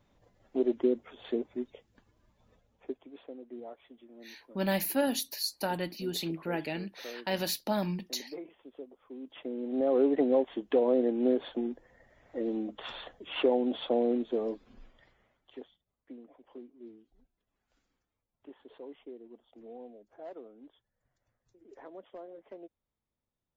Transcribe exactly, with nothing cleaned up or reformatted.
with a dead Pacific. fifty percent of the oxygen when, when I first started using Dragon, I was bummed. And the basis of the food chain, now everything else is dying and this and, and showing signs of just being completely disassociated with its normal patterns. How much longer can it